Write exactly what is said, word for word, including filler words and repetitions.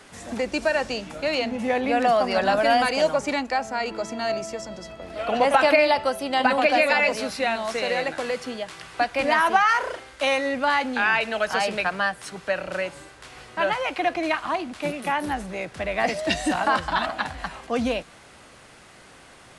De ti para ti, qué bien. Yo lo odio, la verdad. El marido es que no. cocina en casa y cocina delicioso, entonces pues. Como es que a mí la cocina nunca. ¿Para qué llegar a ensuciar? No, cereales con leche y ya. ¿Para qué lavar el baño? Ay, no, eso Ay, sí me jamás. Súper red. A nadie creo que diga, ay, qué ganas de fregar estos sábados, ¿no? Oye.